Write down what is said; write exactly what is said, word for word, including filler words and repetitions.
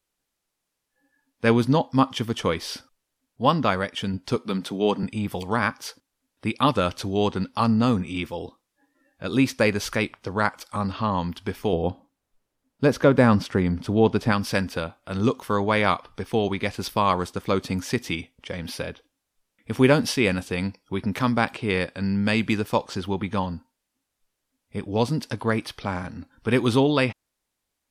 There was not much of a choice. One direction took them toward an evil rat, the other toward an unknown evil. At least they'd escaped the rat unharmed before. Let's go downstream toward the town centre and look for a way up before we get as far as the floating city, James said. If we don't see anything, we can come back here and maybe the foxes will be gone. It wasn't a great plan, but it was all they had.